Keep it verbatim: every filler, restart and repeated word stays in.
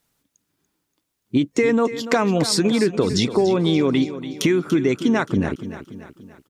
一定の期間を過ぎると時効により給付できなくなり、